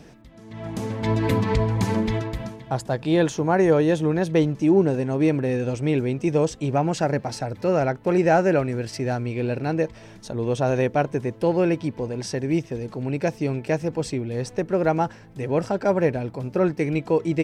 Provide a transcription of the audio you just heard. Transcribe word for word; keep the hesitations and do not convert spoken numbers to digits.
Hasta aquí el sumario. Hoy es lunes veintiuno de noviembre de dos mil veintidós y vamos a repasar toda la actualidad de la Universidad Miguel Hernández. Saludos de parte de todo el equipo del Servicio de Comunicación que hace posible este programa, de Borja Cabrera al control técnico y de